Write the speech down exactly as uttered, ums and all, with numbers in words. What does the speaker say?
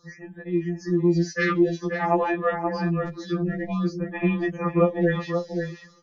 The agency was established with Allied Housing, which was the main interpretation.